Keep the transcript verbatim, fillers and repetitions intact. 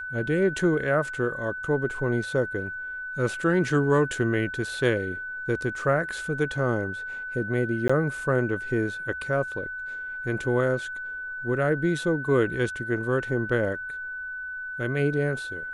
A day or two after October twenty-second, a stranger wrote to me to say that the tracts for the Times had made a young friend of his a Catholic, and to ask, would I be so good as to convert him back? I made answer,